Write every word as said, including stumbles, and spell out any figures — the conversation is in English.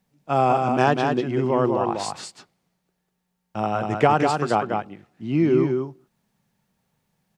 uh, imagine that you are lost, uh, that God has forgotten you. You